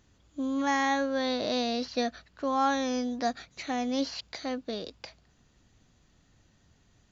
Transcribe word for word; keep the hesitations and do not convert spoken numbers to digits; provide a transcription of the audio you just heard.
Mary is drawing the Chinese carpet.